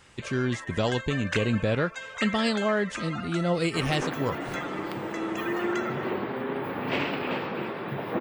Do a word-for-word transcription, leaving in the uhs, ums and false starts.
Pitchers developing and getting better, and by and large, and you know, it, it hasn't worked.